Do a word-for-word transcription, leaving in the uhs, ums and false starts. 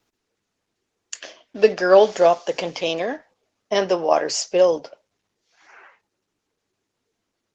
The girl dropped the container, and the water spilled.